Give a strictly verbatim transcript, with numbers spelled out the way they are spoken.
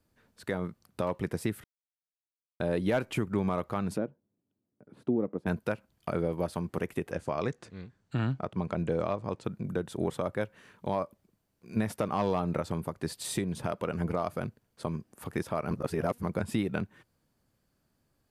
Ska jag ta upp lite siffror? Hjärtsjukdomar och cancer, stora procenter över vad som på riktigt är farligt. Mm. Mm. Att man kan dö av, alltså dödsorsaker. Och nästan alla andra som faktiskt syns här på den här grafen, som faktiskt har en plats i det, man kan se den,